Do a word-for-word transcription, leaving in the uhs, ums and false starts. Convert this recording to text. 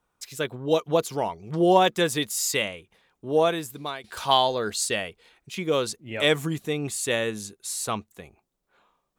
He's like, what? What's wrong? What does it say? What does the, my collar say? And she goes, yep. Everything says something.